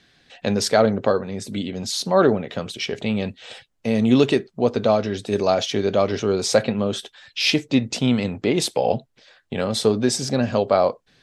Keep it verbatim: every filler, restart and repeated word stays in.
And the scouting department needs to be even smarter when it comes to shifting. And and you look at what the Dodgers did last year. The Dodgers were the second most shifted team in baseball, you know, so this is going to help out